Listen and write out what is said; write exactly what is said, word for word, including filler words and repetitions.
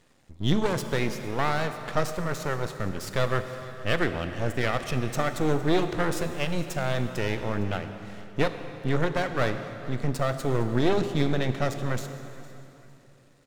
U S-based live customer service from Discover. Everyone has the option to talk to a real person anytime, day or night. Yep, you heard that right. You can talk to a real human in customer service.